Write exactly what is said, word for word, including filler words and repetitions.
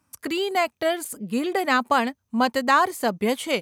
Screen actors ગિલ્ડના પણ મતદાર સભ્ય છે.